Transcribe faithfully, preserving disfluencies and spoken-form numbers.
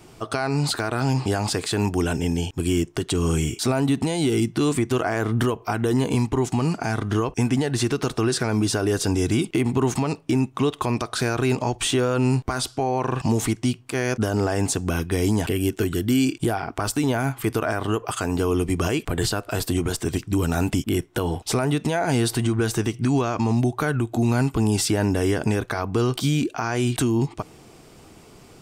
Akan sekarang yang section bulan ini. Begitu cuy. Selanjutnya yaitu fitur airdrop. Adanya improvement airdrop. Intinya di situ tertulis, kalian bisa lihat sendiri. Improvement include contact sharing option, paspor, movie ticket, dan lain sebagainya. Kayak gitu. Jadi ya pastinya fitur airdrop akan jauh lebih baik pada saat i O S tujuh belas titik dua nanti gitu. Selanjutnya i O S tujuh belas titik dua membuka dukungan pengisian daya nirkabel Qi dua